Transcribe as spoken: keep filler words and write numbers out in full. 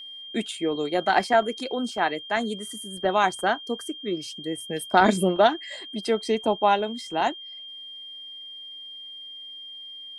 üç yolu ya da aşağıdaki on işaretten yedisi sizde varsa toksik bir ilişkidesiniz tarzında birçok şeyi toparlamışlar.